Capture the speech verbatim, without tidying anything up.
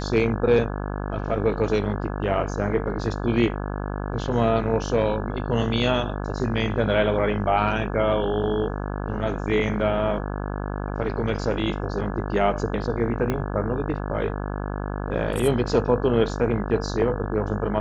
sempre a fare qualcosa che non ti piace, anche perché se studi, insomma, non lo so, economia, facilmente andrai a lavorare in banca o in un'azienda a fare il commercialista se non ti piace, pensa che vita di inferno che ti fai. Eh, io invece ho fatto l'università che mi piaceva perché ho sempre amato